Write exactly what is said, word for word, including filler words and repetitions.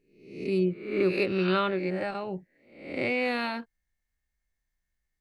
Thì điều kiện mình lo được đến đâu. Thế